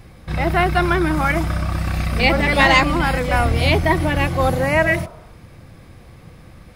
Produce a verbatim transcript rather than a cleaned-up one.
Estas están más mejores. Estas para, arreglado bien. Estas para correr.